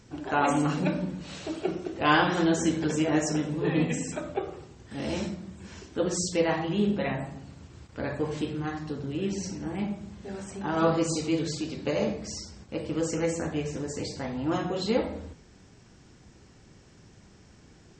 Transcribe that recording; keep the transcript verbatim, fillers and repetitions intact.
Calma. Calma, nosso entusiasmo é imenso. Né? Vamos esperar Libra para confirmar tudo isso, não é? Eu assim, ao receber os feedbacks, é que você vai saber se você está em um apogeu